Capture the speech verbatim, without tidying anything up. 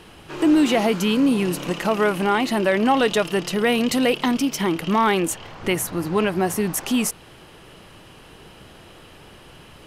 The Mujahideen used the cover of night and their knowledge of the terrain to lay anti-tank mines. This was one of Masood's key